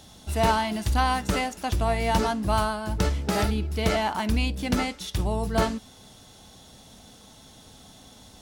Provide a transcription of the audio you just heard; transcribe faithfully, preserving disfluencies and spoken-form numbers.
Als er eines Tages erster Steuermann war, da liebte er ein Mädchen mit Strohblond.